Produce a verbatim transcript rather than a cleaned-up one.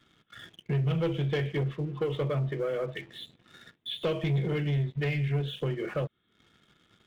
Remember to take your full course of antibiotics. Stopping early is dangerous for your health.